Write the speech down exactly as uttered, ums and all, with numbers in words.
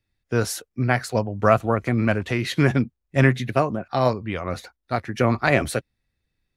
this next level breath work and meditation and energy development. I'll be honest, Doctor Joan, I am such